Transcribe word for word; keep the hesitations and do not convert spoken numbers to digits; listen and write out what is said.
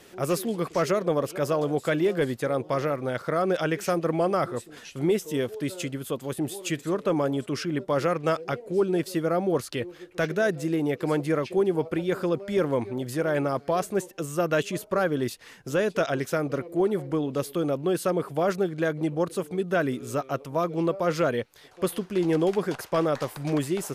О заслугах Пожарного рассказал его коллега, ветеран пожарной охраны Александр Монахов. Вместе в тысяча девятьсот восемьдесят четвёртом они тушили пожар на Окольной в Североморске. Тогда отделение командира Конева приехало первым. Невзирая на опасность, с задачей справились. За это Александр Конев был удостоен одной из самых важных для огнеборцев медалей за отвагу на пожаре. Поступление новых экспонатов в музей